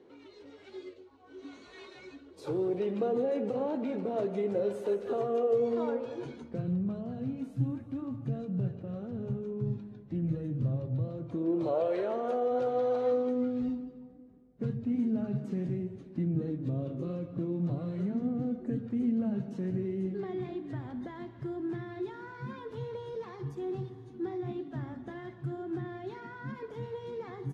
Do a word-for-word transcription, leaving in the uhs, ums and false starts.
छोरी मलाई भागी भागी नसकाऊ कानमाई सुटुका बताऊ तिमीलाई बाबाको माया कति लाग्छ रे तिमीलाई बाबाको माया कति लाग्छ रे मलाई बाबाको माया धेरै लाग्छ रे मलाई बाबाको माया धेरै लाग्छ